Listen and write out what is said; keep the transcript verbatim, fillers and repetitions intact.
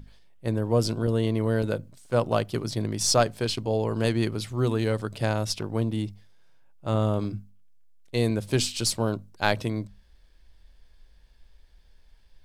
and there wasn't really anywhere that felt like it was going to be sight fishable, or maybe it was really overcast or windy, um, and the fish just weren't acting